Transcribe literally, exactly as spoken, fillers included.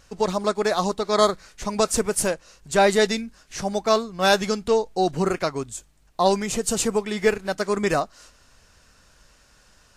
উপর হামলা করে আহত করার সংবাদ ছেপেছে জয় জয় দিন, সমকাল, নয়া দিগন্ত ও ভোরের কাগজ। আওয়ামী স্বেচ্ছাসেবক লীগের নেতাকর্মীরা